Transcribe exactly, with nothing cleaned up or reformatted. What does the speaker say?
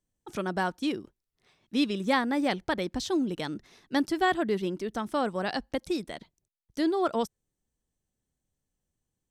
från About You. Vi vill gärna hjälpa dig personligen, men tyvärr har du ringt utanför våra öppettider. Du når oss